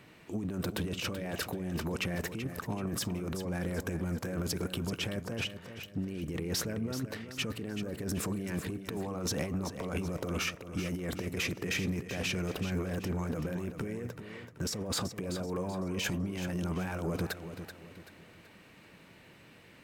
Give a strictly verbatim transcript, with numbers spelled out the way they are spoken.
úgy döntött, hogy egy saját coint bocsát ki, harminc millió dollár értékben tervezik a kibocsátást, négy részletben, és aki rendelkezni fog ilyen kriptóval, az egy nappal a hivatalos jegyértékesítés indítása előtt megveheti majd a belépőjét, de szavazhat például arról is, hogy milyen legyen a válogatott